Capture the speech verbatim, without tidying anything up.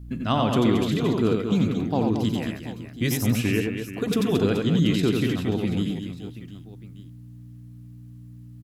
南澳洲有六个病毒暴露地点，与此同时，昆州录得一例社区传播病例。